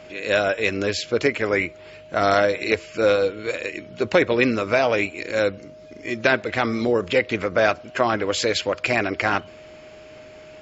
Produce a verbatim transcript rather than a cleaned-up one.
uh, in this, particularly uh, if uh, the people in the valley uh, don't become more objective about trying to assess what can and can't